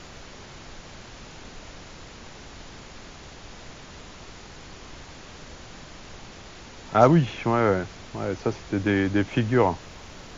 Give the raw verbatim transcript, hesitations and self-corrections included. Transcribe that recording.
Ah oui, ouais, ouais, ouais ça c'était des, des figures.